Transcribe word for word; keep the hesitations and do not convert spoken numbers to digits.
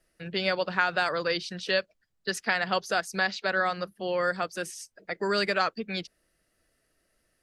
and being able to have that relationship just kind of helps us mesh better on the floor, helps us, like, we're really good about picking each